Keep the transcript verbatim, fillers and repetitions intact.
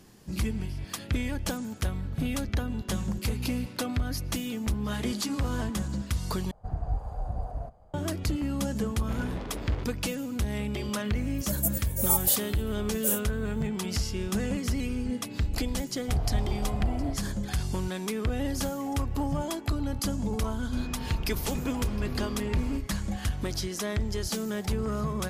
Give me hiyo tam tam, hiyo tam tam, keki kama steam, marijuana. Kwenye you are the one, peke unayenimaliza. Na ushajua bila wewe mimi siwezi, kinacha itaniumiza. Unaniweza uwepo wako natambua, kifupi umekamilika. Mechi za nje si unajua